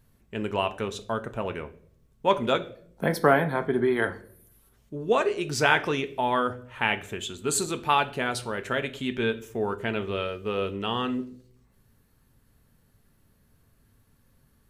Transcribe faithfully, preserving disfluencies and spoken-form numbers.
in the Galapagos archipelago. Welcome, Doug. Thanks, Brian. Happy to be here. What exactly are hagfishes? This is a podcast where I try to keep it for kind of the, the non...